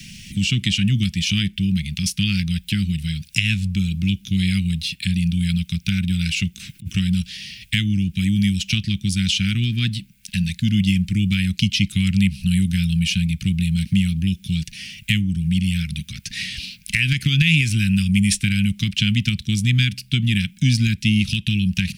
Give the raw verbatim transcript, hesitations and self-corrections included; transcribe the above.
és a nyugati sajtó megint azt találgatja, hogy vajon elvből blokkolja, hogy elinduljanak a tárgyalások Ukrajna Európai Uniós csatlakozásáról, vagy ennek ürügyén próbálja kicsikarni a jogállamisági problémák miatt blokkolt euromilliárdokat. Elvekről nehéz lenne a miniszterelnök kapcsán vitatkozni, mert többnyire üzleti, hatalomtechnikai